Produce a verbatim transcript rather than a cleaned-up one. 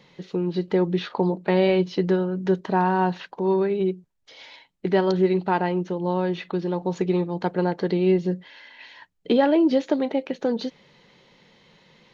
assim, de ter o bicho como pet, do, do tráfico e, e delas irem parar em zoológicos e não conseguirem voltar para a natureza. E além disso, também tem a questão de